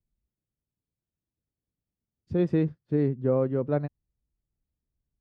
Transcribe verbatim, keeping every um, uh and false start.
Sí, sí, sí, yo, yo planeo.